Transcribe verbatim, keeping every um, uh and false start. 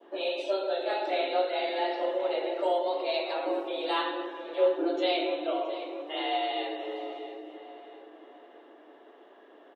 E sotto il cappello del comune di Como, che è capofila di un progetto eh,